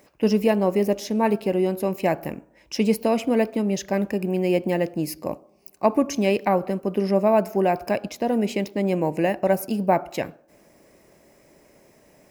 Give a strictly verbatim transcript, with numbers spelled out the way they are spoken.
którzy w Janowie zatrzymali kierującą Fiatem, trzydziestoośmioletnią mieszkankę gminy Jednia-Letnisko. Oprócz niej autem podróżowała dwulatka i czteromiesięczne niemowlę oraz ich babcia.